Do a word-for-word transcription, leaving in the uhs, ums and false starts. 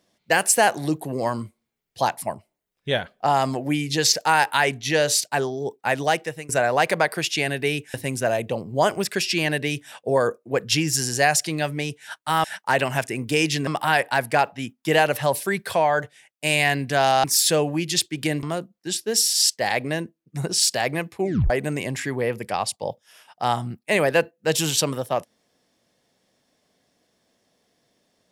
That's that lukewarm platform. Yeah. Um, we just, I, I just, I, I like the things that I like about Christianity, the things that I don't want with Christianity or what Jesus is asking of me. Um, I don't have to engage in them. I, I've got the get out of hell free card. And uh, so we just begin uh, this, this stagnant, this stagnant pool right in the entryway of the gospel. Um, anyway, that, that's just some of the thoughts.